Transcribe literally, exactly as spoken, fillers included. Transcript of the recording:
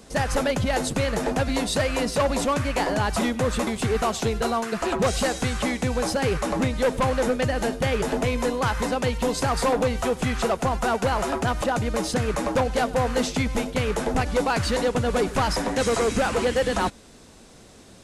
That's to make your head spin. Whatever you say is always wrong. You got a lot to do, more to do, shit or string along. Whatever you do and say, ring your phone every minute of the day. Aim in life is to make yourself so with your future to pump out well. Now job you've been saying, don't get involved in this stupid game. Pack your bags and you're on the way fast. Never regret what you did enough.